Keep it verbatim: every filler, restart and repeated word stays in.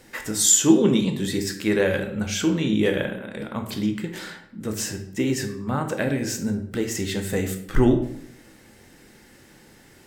Dat is zo niet. Dus eerst een keer uh, naar Sony uh, aan het leaken dat ze deze maand ergens een PlayStation vijf Pro